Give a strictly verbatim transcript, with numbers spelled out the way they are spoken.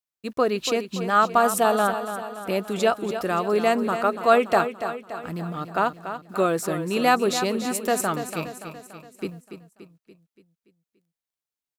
तूं परिक्षेंत नापास जालां तें तुज्या उतरांवयल्यान म्हाका कळटा आनी म्हाका गळसणिल्ल्याभशेन दिसता सामकें.